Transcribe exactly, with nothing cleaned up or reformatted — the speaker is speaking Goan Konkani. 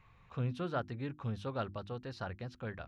खंयचो जातकीर खंयचो घालपाचो तें सारकेंच कळटा.